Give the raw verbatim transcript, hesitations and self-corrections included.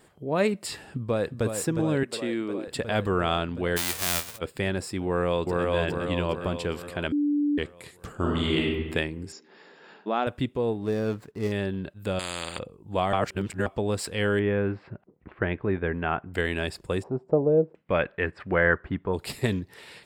quite, but but, but similar but, to but, but, to but, Eberron, but, where you have a fantasy world, world and then world, you know a world, bunch world, of kind of magic permeating things. A lot of people live in the large metropolis areas. Frankly, they're not very nice places to live, but it's where people can